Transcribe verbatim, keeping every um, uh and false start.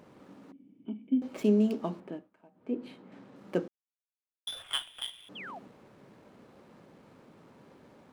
After trimming of the cartridge, the